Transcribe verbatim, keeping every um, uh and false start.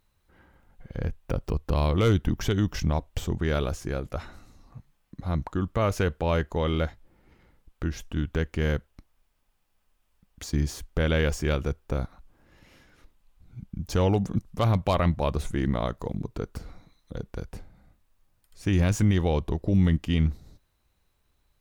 että tota, löytyykö se yksi napsu vielä sieltä. Hän kyllä pääsee paikoille, pystyy tekemään siis pelejä sieltä, että se on ollut vähän parempaa tuossa viime aikoina, mutta et, et, et. siihen se nivoutuu kumminkin.